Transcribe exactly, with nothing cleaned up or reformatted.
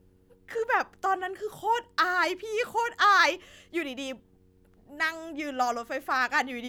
คือแบบตอนนั้นคือโคตรอายพี่โคตรอายอยู่ดีๆนั่งยืนรอรถไฟฟ้ากันอยู่ดี